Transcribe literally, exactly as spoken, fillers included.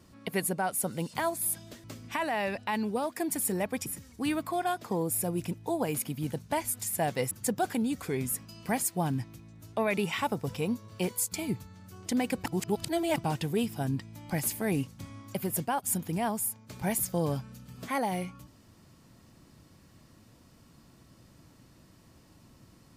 If it's about something else, hello and welcome to Celebrities. We record our calls so we can always give you the best service. To book a new cruise, press one. Already have a booking, it's two. To make a know about a refund, press three. If it's about something else, press four. Hello.